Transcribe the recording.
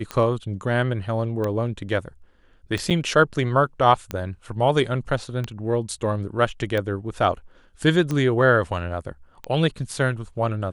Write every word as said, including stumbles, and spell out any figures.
He closed, and Graham and Helen were alone together. They seemed sharply marked off then from all the unprecedented world storm that rushed together without, vividly aware of one another, only concerned with one another.